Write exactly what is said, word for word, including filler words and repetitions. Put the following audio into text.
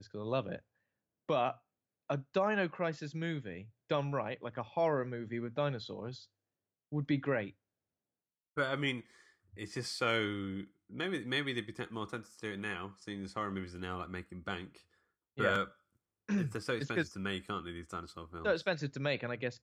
because I love it. But a Dino Crisis movie done right, like a horror movie with dinosaurs, would be great. But I mean, it's just so maybe maybe they'd be t- more tempted to do it now, seeing as horror movies are now like making bank. But yeah, if they're so expensive to make, aren't they? These dinosaur films so expensive to make, and I guess